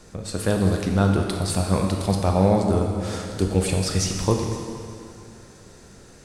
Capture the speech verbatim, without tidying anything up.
se faire dans un climat de, transparence, de, de confiance réciproque.